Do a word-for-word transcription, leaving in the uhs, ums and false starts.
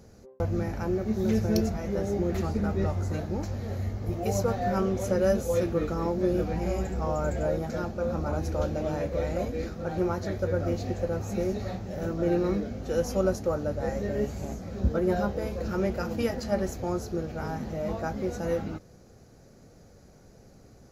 और मैं अन्नपूर्णा स्वयं सहायता समूह चौंतरा ब्लॉक से हूँ। इस वक्त हम सरस गुड़गांव में हैं और यहाँ पर हमारा स्टॉल लगाया गया है और हिमाचल उत्तर प्रदेश की तरफ से मिनिमम सोलह स्टॉल लगाए गए हैं और यहाँ पे हमें काफ़ी अच्छा रिस्पांस मिल रहा है। काफ़ी सारे